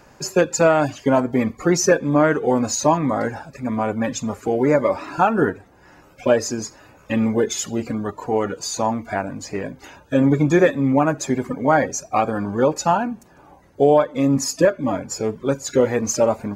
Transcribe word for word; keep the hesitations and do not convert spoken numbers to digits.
It's that uh, you can either be in preset mode or in the song mode. I think I might have mentioned before, we have a hundred places in which we can record song patterns here. And we can do that in one of two different ways, either in real time or in step mode. So let's go ahead and start off in